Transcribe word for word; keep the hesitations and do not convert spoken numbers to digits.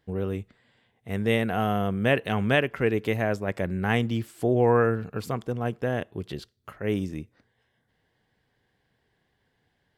really. And then um, Met- on Metacritic, it has like a ninety-four or something like that, which is crazy.